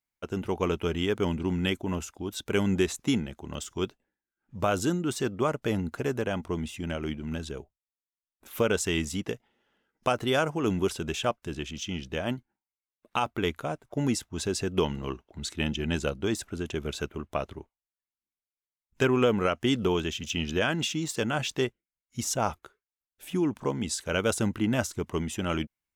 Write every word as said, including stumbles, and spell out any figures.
într-o călătorie pe un drum necunoscut spre un destin necunoscut, bazându-se doar pe încrederea în promisiunea lui Dumnezeu. Fără să ezite, patriarhul în vârstă de șaptezeci și cinci de ani a plecat cum îi spusese Domnul, cum scrie în Geneza doisprezece, versetul patru. Derulăm rapid douăzeci și cinci de ani și se naște Isaac, fiul promis, care avea să împlinească promisiunea lui